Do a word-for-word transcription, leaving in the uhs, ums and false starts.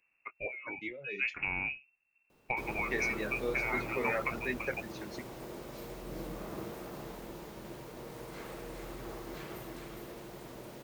de hecho, que serían todos estos programas de intervención psicológica.